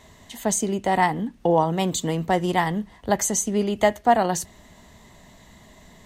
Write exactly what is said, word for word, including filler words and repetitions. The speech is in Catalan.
facilitaran, o almenys no impediran, l'accessibilitat per a les